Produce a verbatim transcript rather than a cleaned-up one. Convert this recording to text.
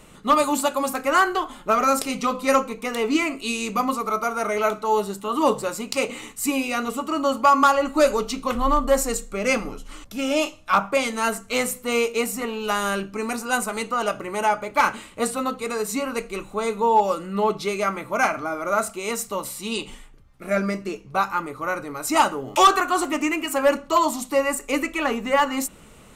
No me gusta cómo está quedando, la verdad es que yo quiero que quede bien y vamos a tratar de arreglar todos estos bugs. Así que si a nosotros nos va mal el juego, chicos, no nos desesperemos, que apenas este es el, la, el primer lanzamiento de la primera A P K. Esto no quiere decir de que el juego no llegue a mejorar, la verdad es que esto sí realmente va a mejorar demasiado. Otra cosa que tienen que saber todos ustedes es de que la idea de este